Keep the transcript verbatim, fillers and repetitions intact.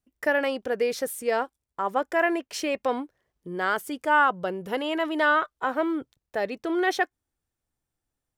करणैप्रदेशस्य अवकरनिक्षेपं नासिकाबन्धनेन विना अहं तरितुं न शक्नोमि।